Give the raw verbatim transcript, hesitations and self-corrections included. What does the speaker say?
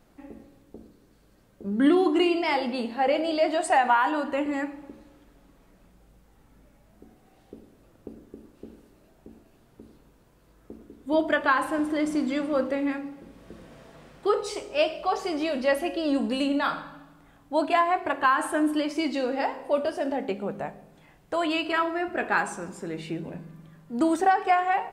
Blue green algae, हरे नीले जो शैवाल होते हैं, वो प्रकाश संश्लेषी जीव होते हैं। कुछ एक कोषीय जीव जैसे कि युग्लिना, वो क्या है, प्रकाश संश्लेषी जीव है, फोटोसिंथेटिक होता है, तो ये क्या हुए, प्रकाश संश्लेषी हुए। दूसरा क्या है,